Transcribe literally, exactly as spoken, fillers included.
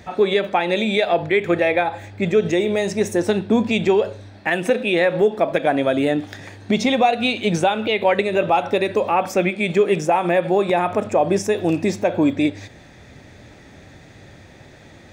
आपको ये फाइनली ये अपडेट हो जाएगा कि जो जेईई मेंस की सेशन टू की जो आंसर की है वो कब तक आने वाली है। पिछली बार की एग्ज़ाम के अकॉर्डिंग अगर बात करें तो आप सभी की जो एग्ज़ाम है वो यहाँ पर चौबीस से उनतीस तक हुई थी।